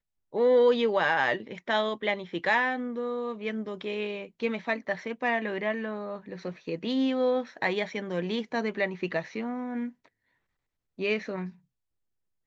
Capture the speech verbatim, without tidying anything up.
Uy, igual, he estado planificando, viendo qué, qué me falta hacer para lograr los, los objetivos, ahí haciendo listas de planificación y eso.